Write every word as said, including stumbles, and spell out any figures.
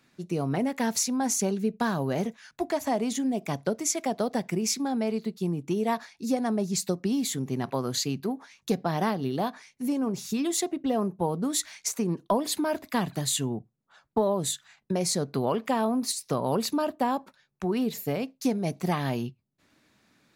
Βελτιωμένα καύσιμα Selvi Power που καθαρίζουν εκατό τοις εκατό τα κρίσιμα μέρη του κινητήρα για να μεγιστοποιήσουν την απόδοσή του και παράλληλα δίνουν χίλιους επιπλέον πόντους στην All Smart κάρτα σου. Πώς? Μέσω του All Count στο All Smart App που ήρθε και μετράει.